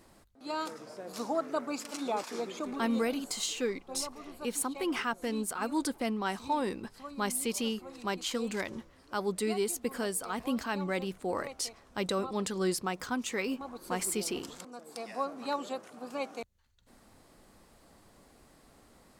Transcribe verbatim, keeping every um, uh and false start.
I'm ready to shoot. If something happens, I will defend my home, my city, my children. I will do this because I think I'm ready for it. I don't want to lose my country, my city.